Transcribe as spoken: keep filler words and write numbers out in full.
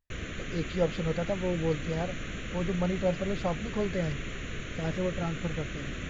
तो एक ही ऑप्शन होता था, वो बोलते हैं यार वो जो मनी ट्रांसफ़र में शॉप नहीं खोलते हैं, जहाँ से वो ट्रांसफ़र करते हैं,